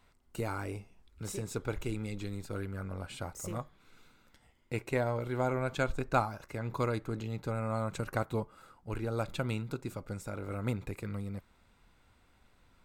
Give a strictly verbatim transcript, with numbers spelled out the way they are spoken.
che hai, nel sì. senso perché i miei genitori mi hanno lasciato, sì. no? E che arrivare a una certa età, che ancora i tuoi genitori non hanno cercato un riallacciamento, ti fa pensare veramente che non gliene...